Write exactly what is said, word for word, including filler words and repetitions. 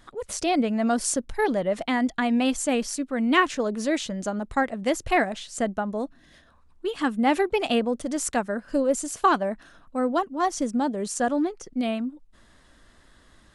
Notwithstanding the most superlative and, I may say, supernatural exertions on the part of this parish, said Bumble, we have never been able to discover who is his father, or what was his mother's settlement name.